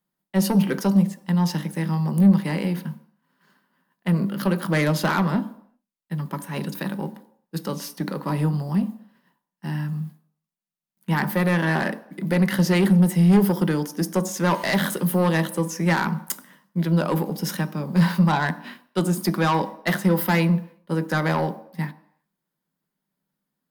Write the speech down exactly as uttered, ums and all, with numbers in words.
En soms lukt dat niet. En dan zeg ik tegen mijn man, nu mag jij even. En gelukkig ben je dan samen. En dan pakt hij dat verder op. Dus dat is natuurlijk ook wel heel mooi. Um, ja, en verder uh, ben ik gezegend met heel veel geduld. Dus dat is wel echt een voorrecht. Dat, ja, niet om erover op te scheppen. Maar dat is natuurlijk wel echt heel fijn. Dat ik daar wel ja,